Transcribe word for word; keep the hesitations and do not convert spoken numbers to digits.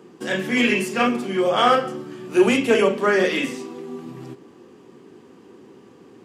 and feelings come to your heart, the weaker your prayer is.